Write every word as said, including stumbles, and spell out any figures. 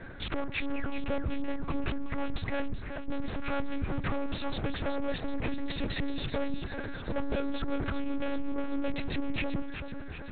Spontaneous government moving from scans, names of families and home suspects are arrested, including six in Spain. Among those were three men related to each other.